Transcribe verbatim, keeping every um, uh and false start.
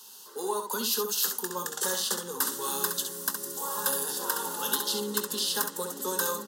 Owa konsho shakuma mtasha no wacha. Manichindi pisha potona